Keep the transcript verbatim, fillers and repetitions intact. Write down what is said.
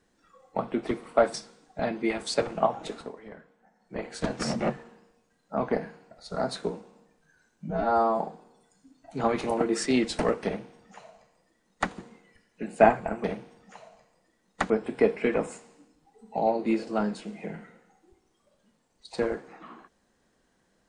one, two, three, four, five, and we have seven objects over here. Makes sense. Okay, so that's cool. Now, now we can already see it's working. In fact, I'm going to get rid of all these lines from here. Start.